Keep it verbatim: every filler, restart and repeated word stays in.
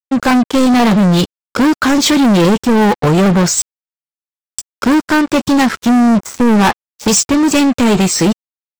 関係並びに空間処理に影響を及ぼす。空間的な不均一性はシステム全体で推